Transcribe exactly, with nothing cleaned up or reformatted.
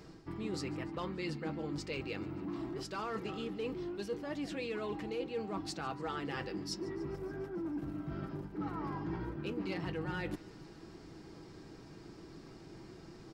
Music at Bombay's Brabourne Stadium. The star of the evening was the thirty-three-year-old Canadian rock star Bryan Adams. India had arrived